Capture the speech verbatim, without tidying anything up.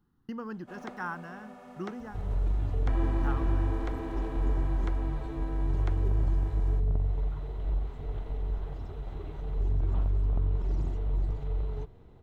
นี่มันวันหยุดราชการนะรู้หรือยังเช้า